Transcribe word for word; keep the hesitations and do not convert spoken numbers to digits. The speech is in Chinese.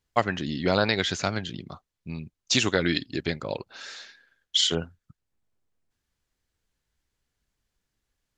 二分之一，原来那个是三分之一嘛，嗯，基础概率也变高了，是，